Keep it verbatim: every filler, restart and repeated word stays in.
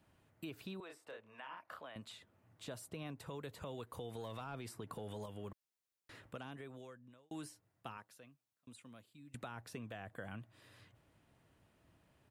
if he was to not clinch, just stand toe-to-toe with Kovalev, obviously Kovalev would win. But Andre Ward knows boxing, comes from a huge boxing background.